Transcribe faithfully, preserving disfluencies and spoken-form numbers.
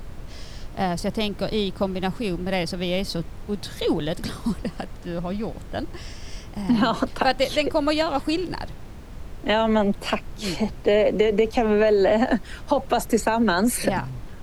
Så jag tänker i kombination med det så vi är så otroligt glada att du har gjort den. Ja, tack. För att det, den kommer att göra skillnad. Ja, men tack. Det, det, det kan vi väl hoppas tillsammans. Ja.